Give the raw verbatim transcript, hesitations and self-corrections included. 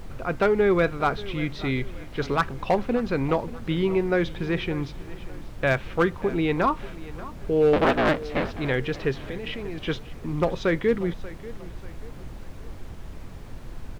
I don't know whether that's due to just lack of confidence and not being in those positions uh, frequently enough, or whether it's his, you know, just his finishing is just not so good. We've